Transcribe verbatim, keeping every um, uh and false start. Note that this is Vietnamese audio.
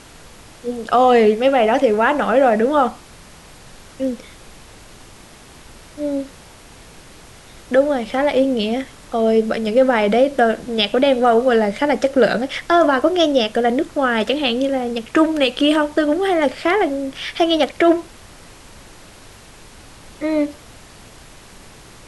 Ừ, ôi mấy bài đó thì quá nổi rồi đúng không? Ừ. Ừ. Đúng rồi, khá là ý nghĩa. Ôi bởi những cái bài đấy tờ, nhạc của Đen Vâu cũng gọi là khá là chất lượng ấy. Ơ bà có nghe nhạc gọi là nước ngoài chẳng hạn như là nhạc Trung này kia không? Tôi cũng hay là khá là hay nghe nhạc Trung. Ừ.